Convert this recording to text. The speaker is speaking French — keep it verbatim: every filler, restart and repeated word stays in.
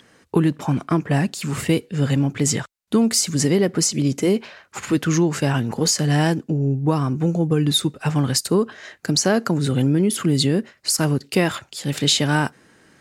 au lieu de prendre un plat qui vous fait vraiment plaisir. Donc, si vous avez la possibilité, vous pouvez toujours faire une grosse salade ou boire un bon gros bol de soupe avant le resto. Comme ça, quand vous aurez le menu sous les yeux, ce sera votre cœur qui réfléchira